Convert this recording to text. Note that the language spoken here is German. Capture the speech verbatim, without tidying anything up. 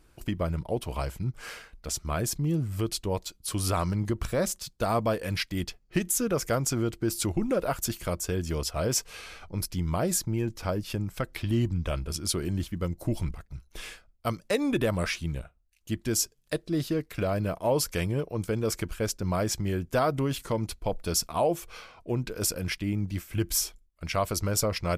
wie bei einem Autoreifen. Das Maismehl wird dort zusammengepresst. Dabei entsteht Hitze. Das Ganze wird bis zu hundertachtzig Grad Celsius heiß und die Maismehlteilchen verkleben dann. Das ist so ähnlich wie beim Kuchenbacken. Am Ende der Maschine gibt es etliche kleine Ausgänge und wenn das gepresste Maismehl da durchkommt, poppt es auf und es entstehen die Flips. Ein scharfes Messer schneidet